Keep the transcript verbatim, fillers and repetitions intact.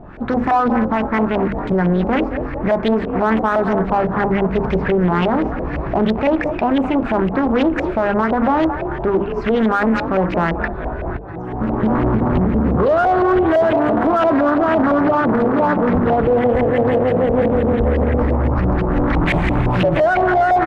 two thousand five hundred kilometers, that is one thousand five hundred fifty-three miles, and it takes anything from two weeks for a motorbike to three months for a truck.